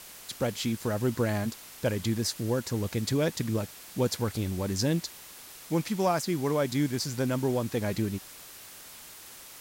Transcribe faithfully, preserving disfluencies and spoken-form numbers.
spreadsheet for every brand that I do this for to look into it, to be like, what's working and what isn't. When people ask me, what do I do? This is the number one thing I do.